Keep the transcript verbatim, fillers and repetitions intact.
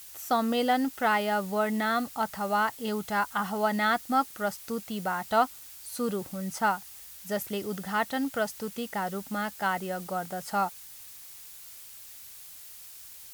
सम्मेलन प्रायः वर्णम् अथवा एउटा आह्वानात्मक प्रस्तुतिबाट सुरु हुन्छ जसले उद्घाटन प्रस्तुतिका रूपमा कार्य गर्दछ।